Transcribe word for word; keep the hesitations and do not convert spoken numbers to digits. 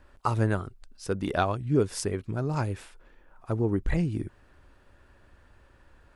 "Avenant," said the owl, "you have saved my life. I will repay you."